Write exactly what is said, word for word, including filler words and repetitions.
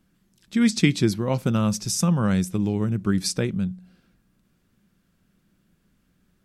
Jewish teachers were often asked to summarize the law in a brief statement.